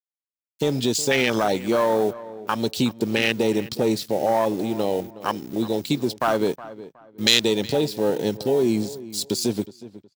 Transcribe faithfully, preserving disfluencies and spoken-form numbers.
him just saying like, yo, I'm gonna keep the mandate in place for all, you know, I'm we're gonna keep this private mandate in place for employees specific